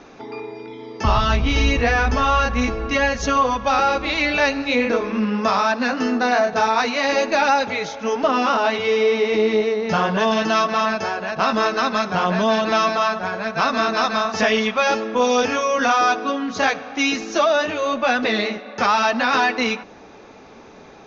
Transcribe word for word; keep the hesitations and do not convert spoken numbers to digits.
ആയിരമാദിത്യ ശോഭ വിളങ്ങിടും ആനന്ദദായക വിഷ്ണുമായേ നമോ നമ നമ നമ നമോ നമ നമ നമ ശൈവ പൊരുളാകും ശക്തി സ്വരൂപമേ കാനാടി